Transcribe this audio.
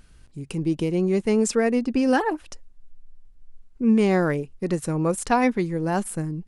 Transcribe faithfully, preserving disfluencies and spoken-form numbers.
You can be getting your things ready to be left. Mary, it is almost time for your lesson.